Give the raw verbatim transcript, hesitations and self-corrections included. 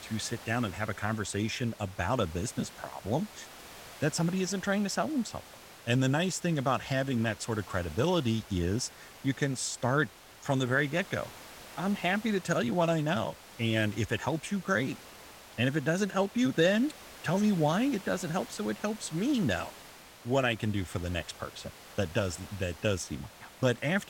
to sit down and have a conversation about a business problem that somebody isn't trying to sell them something. And the nice thing about having that sort of credibility is you can start from the very get-go. I'm happy to tell you what I know. And if it helps you, great. And if it doesn't help you, then tell me why it doesn't help, so it helps me know what I can do for the next person that does that does see me. But after